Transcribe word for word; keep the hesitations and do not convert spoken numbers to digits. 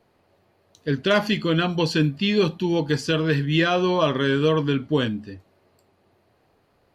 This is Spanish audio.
El tráfico en ambos sentidos tuvo que ser desviado alrededor del puente.